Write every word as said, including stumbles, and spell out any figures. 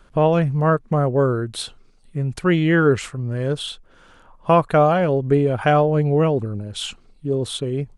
Polly, mark my words. In three years from this, Hawkeye will be a howling wilderness. You'll see.